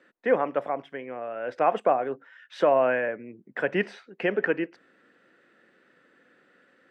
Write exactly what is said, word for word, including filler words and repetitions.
Det er jo ham, der fremtvinger straffesparket. Så øh, kredit, kæmpe kredit